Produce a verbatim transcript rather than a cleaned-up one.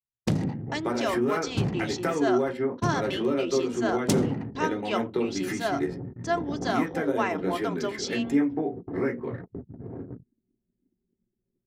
N 九 国际旅行社、鹤鸣旅行社、康永旅行社、征服者户外活动中心。